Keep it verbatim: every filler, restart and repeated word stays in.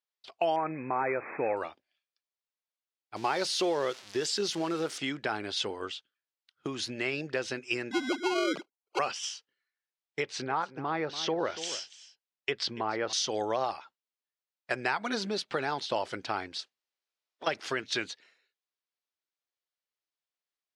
on Maiasaura. Now, Maiasaura, this is one of the few dinosaurs whose name doesn't end "rus." It's not, it's not Maiasaurus. Maiasaurus. It's Maiasaura. And that one is mispronounced oftentimes. Like, for instance,